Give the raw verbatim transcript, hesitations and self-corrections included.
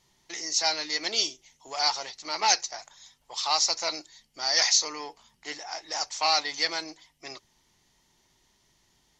الإنسان اليمني هو آخر اهتماماتها، وخاصة ما يحصل لأطفال اليمن من